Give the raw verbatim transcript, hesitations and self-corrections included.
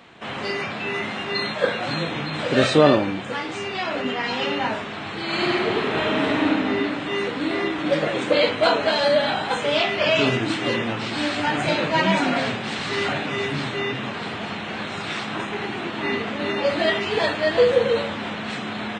రిస్వాన్